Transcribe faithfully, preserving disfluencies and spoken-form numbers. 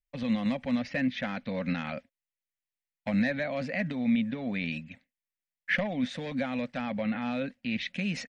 azon a napon a Szent Sátornál. A neve az edómi Doeg. Saul szolgálatában áll, és kész